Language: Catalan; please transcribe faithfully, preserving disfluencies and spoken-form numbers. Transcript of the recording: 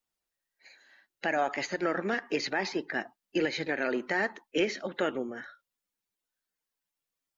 Però aquesta norma és bàsica i la Generalitat és autònoma.